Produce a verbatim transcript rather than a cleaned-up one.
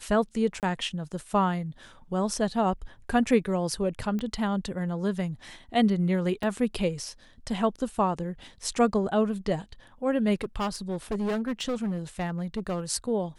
felt the attraction of the fine, well-set-up country girls who had come to town to earn a living, and in nearly every case to help the father struggle out of debt or to make it possible for the younger children of the family to go to school.